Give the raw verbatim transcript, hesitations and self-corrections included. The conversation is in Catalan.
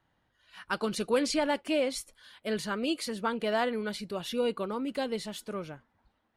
A conseqüència d'aquest, els amics es van quedar en una situació econòmica desastrosa.